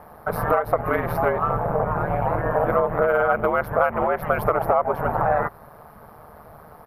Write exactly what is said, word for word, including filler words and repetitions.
That's a great street, you know, uh, and the West and the Westminster establishment.